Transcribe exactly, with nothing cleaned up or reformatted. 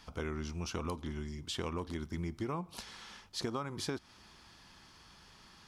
περιορισμού σε ολόκληρη, σε ολόκληρη την Ήπειρο. Σχεδόν οι μισές